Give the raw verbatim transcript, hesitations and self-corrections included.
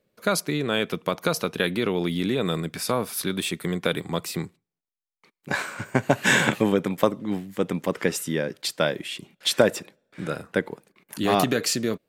подкаст, и на этот подкаст отреагировала Елена, написав следующий комментарий. Максим. В этом, под, в этом подкасте я читающий. Читатель. Да. Так вот. Я а... тебя к себе